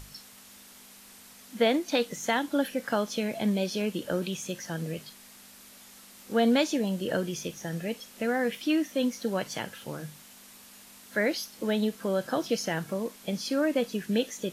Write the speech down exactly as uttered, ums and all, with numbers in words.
Then take a sample of your culture and measure the O D six hundred. When measuring the O D six hundred, there are a few things to watch out for. First, when you pull a culture sample, ensure that you've mixed it